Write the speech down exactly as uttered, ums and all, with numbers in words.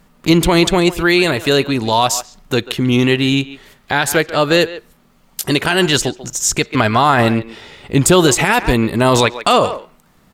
in twenty twenty-three, and I feel like we lost the community aspect of it, and it kind of just skipped my mind until this happened, and I was like, oh,